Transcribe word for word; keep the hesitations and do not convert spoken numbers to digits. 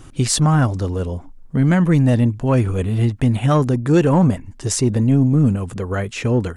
He smiled a little, remembering that in boyhood it had been held a good omen to see the new moon over the right shoulder.